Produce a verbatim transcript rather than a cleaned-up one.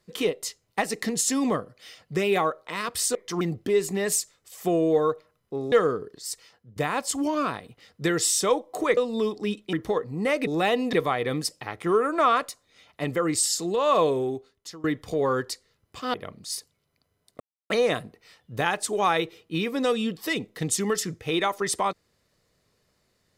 Kit as a consumer. They are absolutely in business for leaders. That's why they're so quick to absolutely report negative negative items, accurate or not, and very slow to report positive items. And that's why, even though you'd think consumers who paid off responsibility